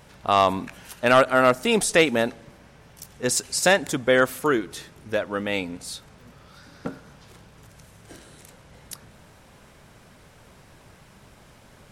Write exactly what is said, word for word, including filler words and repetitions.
Um, and, our, and our theme statement is sent to bear fruit that remains.